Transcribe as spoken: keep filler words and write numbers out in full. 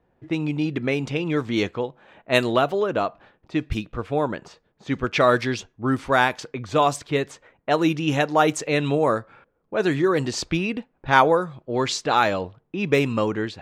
everything you need to maintain your vehicle and level it up to peak performance. Superchargers, roof racks, exhaust kits, L E D headlights, and more. Whether you're into speed, power, or style, eBay Motors